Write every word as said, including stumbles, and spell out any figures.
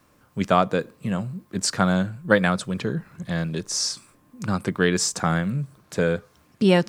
we thought that, you know, it's kind of, right now it's winter and it's not the greatest time to be out